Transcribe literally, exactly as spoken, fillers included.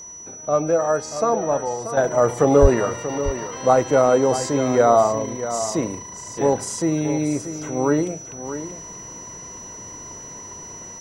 Um, there are some um, there levels are some that are familiar, familiar. like uh, you'll like, see, uh, you'll uh, see uh, C, World C three.